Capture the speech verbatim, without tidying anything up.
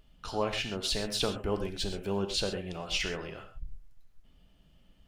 Collection of sandstone buildings in a village setting in Australia.